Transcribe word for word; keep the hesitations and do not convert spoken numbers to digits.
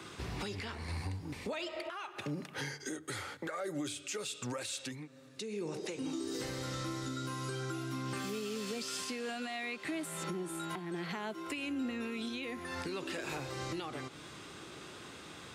Wake up. Wake up! I was just resting. Do your thing. We wish you a Merry Christmas and a Happy New Year. Look at her, not a...